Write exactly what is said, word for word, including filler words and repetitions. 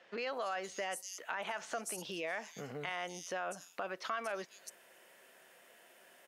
realized that I have something here, mm-hmm. and uh, by the time I was